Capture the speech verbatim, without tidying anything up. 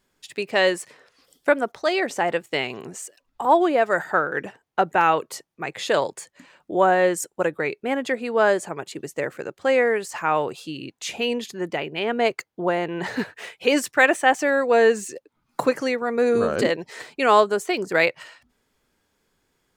because from the player side of things, all we ever heard about Mike Shildt was what a great manager he was, how much he was there for the players, how he changed the dynamic when his predecessor was quickly removed, right. and, you know, all of those things, right?